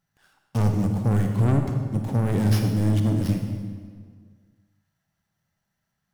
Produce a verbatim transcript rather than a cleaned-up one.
of Macquarie Group. Macquarie Asset Management is